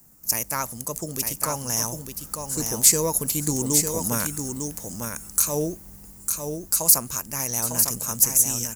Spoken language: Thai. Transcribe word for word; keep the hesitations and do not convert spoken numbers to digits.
สายตาผมก็พุ่งไปที่กล้องแล้วคือผมเชื่อว่าคนที่ดูรูปผมอะเขาเขาเขาสัมผัสได้แล้วนะถึงความเซ็กซี่